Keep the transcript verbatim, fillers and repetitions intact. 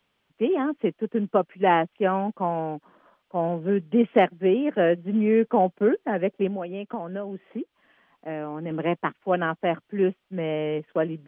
Hein, c'est toute une population qu'on, qu'on veut desservir euh, du mieux qu'on peut avec les moyens qu'on a aussi. Euh, on aimerait parfois en faire plus, mais soit les